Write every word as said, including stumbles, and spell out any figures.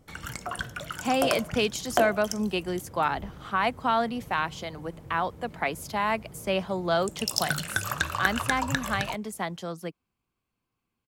Hey, it's Paige DeSorbo from Giggly Squad. High quality fashion without the price tag. Say hello to Quince. I'm snagging high-end essentials like